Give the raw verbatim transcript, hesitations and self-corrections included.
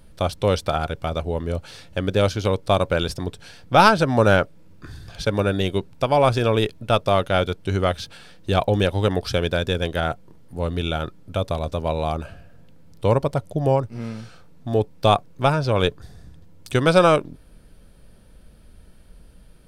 taas toista ääripäätä huomioon. En tiedä, olisiko se ollut tarpeellista, mutta vähän semmoinen, semmoinen niinku, tavallaan siinä oli dataa käytetty hyväksi ja omia kokemuksia, mitä ei tietenkään voi millään datalla tavallaan torpata kumoon, mm. mutta vähän se oli, kyllä mä sanoin,